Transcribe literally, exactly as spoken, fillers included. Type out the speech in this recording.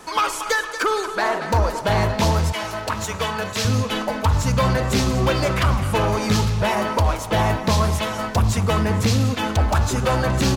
Must get cool. Bad boys, bad boys, what you gonna do? Or what you gonna do when they come for you? Bad boys, bad boys, what you gonna do? Or what you gonna do?